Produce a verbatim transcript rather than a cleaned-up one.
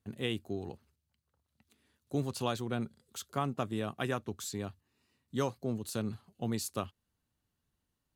ei kuulu. Konfutsalaisuuden kantavia ajatuksia jo Konfutsen omista